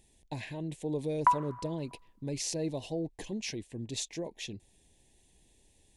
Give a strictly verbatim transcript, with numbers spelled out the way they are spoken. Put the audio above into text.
A handful of earth on a dike may save a whole country from destruction.